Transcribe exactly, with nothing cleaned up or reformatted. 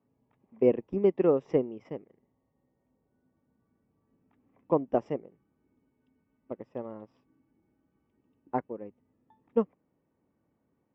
Berkímetro semisemen. Contasemen. Para que sea más accurate. No.